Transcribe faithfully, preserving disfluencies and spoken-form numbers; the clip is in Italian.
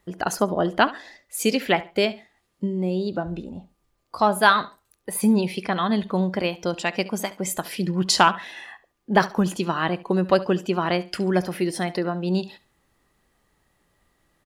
a sua volta si riflette nei bambini. Cosa significa, no, nel concreto? Cioè, che cos'è questa fiducia da coltivare? Come puoi coltivare tu la tua fiducia nei tuoi bambini?